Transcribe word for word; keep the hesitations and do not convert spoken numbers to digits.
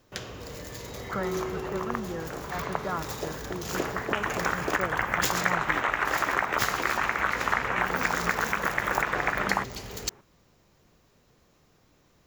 Trained for seven years as a doctor, he is representing himself as a model.